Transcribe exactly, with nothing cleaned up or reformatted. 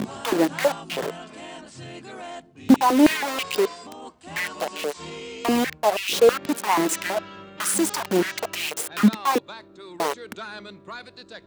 Now back to Richard Diamond, Private Detective.